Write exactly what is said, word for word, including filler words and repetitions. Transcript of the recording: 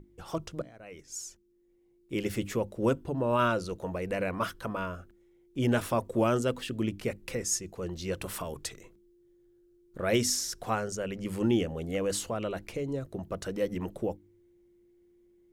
Hotuba ya rais ilifichua kuwepo mawazo kwamba idara ya mahakama inafaa kuanza kushughulikia kesi kwa njia tofauti. Rais kwanza alijivunia mwenyewe swala la Kenya kumpata jaji mkuu